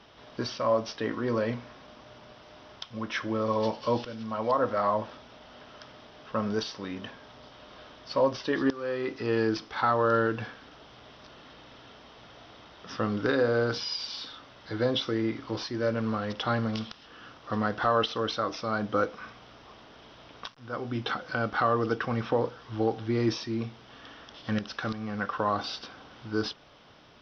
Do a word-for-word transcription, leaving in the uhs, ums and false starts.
this solid state relay, which will open my water valve from this lead. Solid state relay is powered from this. Eventually we'll see that in my timing or my power source outside, but that will be t uh, powered with a twenty-four volt V A C, and it's coming in across this